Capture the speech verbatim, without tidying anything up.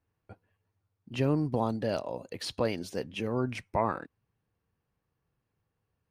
Joan Blondell explains that George Barnes